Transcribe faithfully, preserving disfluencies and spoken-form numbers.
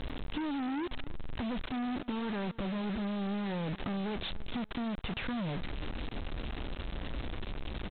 of the same order of the labeling words on which he seems to tread.